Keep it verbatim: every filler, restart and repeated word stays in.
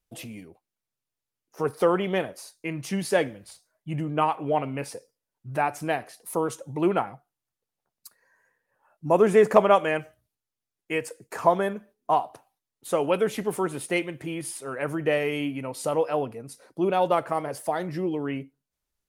to you for thirty minutes in two segments. You do not want to miss it. That's next. First, Blue Nile. Mother's Day is coming up, man. It's coming up. So whether she prefers a statement piece or everyday, you know, subtle elegance, Blue Nile dot com has fine jewelry